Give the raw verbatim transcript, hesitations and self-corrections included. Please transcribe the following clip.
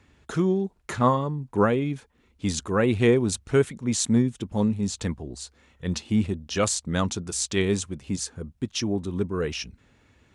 Cool, calm, grave, his grey hair was perfectly smoothed upon his temples, and he had just mounted the stairs with his habitual deliberation.